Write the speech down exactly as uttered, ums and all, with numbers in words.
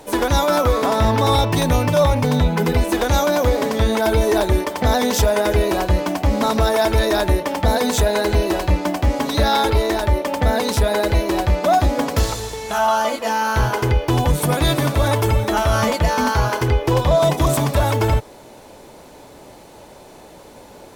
Sigana wewe mama wake Nondoni sigana wewe yale yale maisha yale yale mama yale yale maisha yale yale yale yale maisha yale yale kawaida uswahili kwetu kawaida oh kusuka